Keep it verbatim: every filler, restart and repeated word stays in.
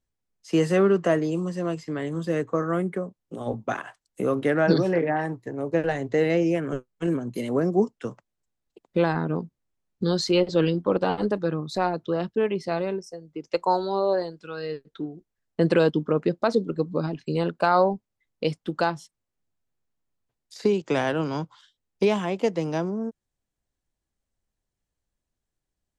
Si ese brutalismo, ese maximalismo se ve corroncho, no va. Yo quiero algo elegante, no que la gente vea y diga, no, el man tiene buen gusto. Claro. No, sí, eso es lo importante, pero, o sea, tú debes priorizar el sentirte cómodo dentro de tu, dentro de tu propio espacio, porque pues al fin y al cabo es tu casa. Sí, claro, ¿no? Y ajá, y que tengan